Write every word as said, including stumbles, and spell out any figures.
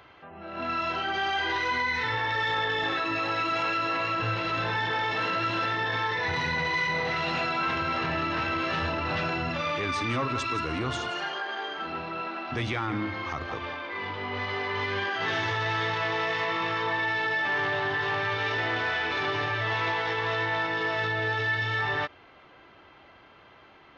El Señor después de Dios, de Jan Hartog.